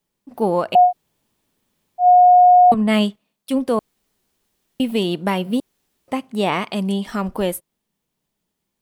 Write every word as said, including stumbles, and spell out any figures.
của hôm nay chúng tôi quý vị bài viết tác giả Annie Holmquist.